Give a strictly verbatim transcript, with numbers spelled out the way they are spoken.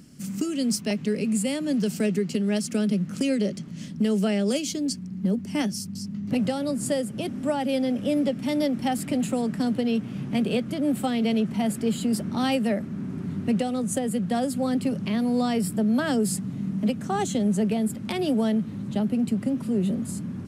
Food inspector examined the Fredericton restaurant and cleared it. No violations, no pests. McDonald's says it brought in an independent pest control company and it didn't find any pest issues either. McDonald's says it does want to analyze the mouse and it cautions against anyone jumping to conclusions.